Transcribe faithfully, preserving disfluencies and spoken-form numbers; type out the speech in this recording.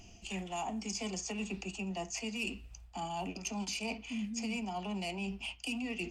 Kevla antiche la selfie pikim la tseri luchong che tseri nalo nani kingyuri